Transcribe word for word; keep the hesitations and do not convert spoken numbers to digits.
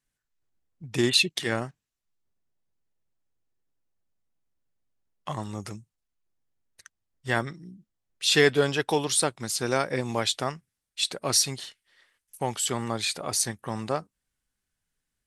Değişik ya. Anladım. Yani şeye dönecek olursak mesela en baştan işte async fonksiyonlar işte asenkronda